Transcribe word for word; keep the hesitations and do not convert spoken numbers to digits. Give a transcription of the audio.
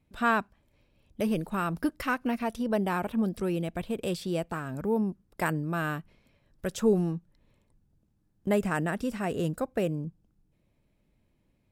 ภาพได้เห็นความคึกคักนะคะที่บรรดารัฐมนตรีในประเทศเอเชียต่างร่วมกันมาประชุมในฐานะที่ไทยเองก็เป็น